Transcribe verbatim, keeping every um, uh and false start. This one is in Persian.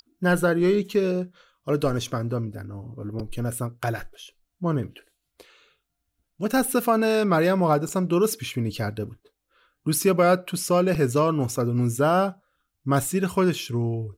نظریه‌ای که حالا دانشمندان میدن ولی ممکن اصلا غلط باشه، ما نمیدونیم. متاسفانه مریم مقدس هم درست پیش بینی کرده بود. روسیه باید تو سال هزار و نهصد و نوزده مسیر خودش رو